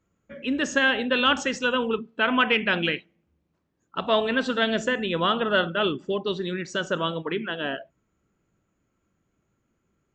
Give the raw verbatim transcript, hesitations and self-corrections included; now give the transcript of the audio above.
இந்த ச இந்த லாட் சைஸில் தான் உங்களுக்கு தரமாட்டேன்ட்டாங்களே. அப்போ அவங்க என்ன சொல்கிறாங்க, சார் நீங்கள் வாங்குறதா இருந்தால் ஃபோர் தௌசண்ட் யூனிட்ஸ் தான் சார் வாங்க முடியும், நாங்கள்